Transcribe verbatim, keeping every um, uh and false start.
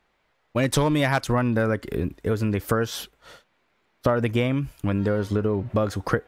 when it told me I had to run the like it, it was in the first start of the game when there was little bugs with crit